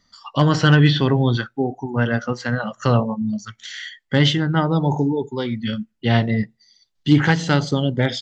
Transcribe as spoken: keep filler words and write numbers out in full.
Ama sana bir sorum olacak bu okulla alakalı, senden akıl almam lazım. Ben şimdi ne adam akıllı okula gidiyorum. Yani birkaç saat sonra ders